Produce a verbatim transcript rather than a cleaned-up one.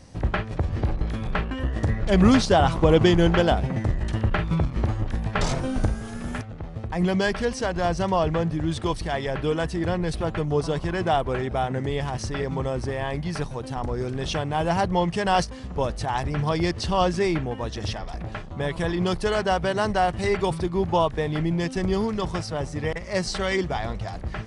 امروز در اخبار بین الملل: انگلا مرکل صدراعظم آلمان دیروز گفت که اگر دولت ایران نسبت به مذاکره درباره برنامه هسته‌ای منازعه انگیز خود تمایل نشان ندهد، ممکن است با تحریم‌های تازه‌ای مواجه شود. مرکل این نکته را در برلین در پی گفتگو با بنیامین نتانیاهو نخست وزیر اسرائیل بیان کرد.